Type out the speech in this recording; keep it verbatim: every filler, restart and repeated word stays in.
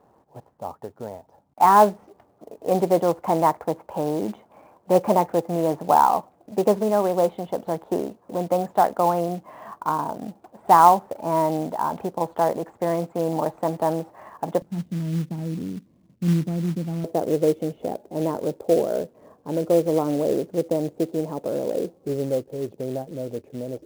with Doctor Grant. As individuals connect with Paige, they connect with me as well, because we know relationships are key. When things start going um, south and um, people start experiencing more symptoms of depression and anxiety, when you've already developed that relationship and that rapport, um, it goes a long way with them seeking help early. Even though Paige may not know the tremendous